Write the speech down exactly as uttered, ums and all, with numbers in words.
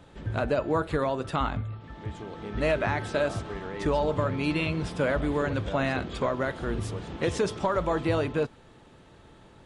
uh, that work here all the time. They have access to all of our meetings, to everywhere in the plant, to our records. It's just part of our daily business.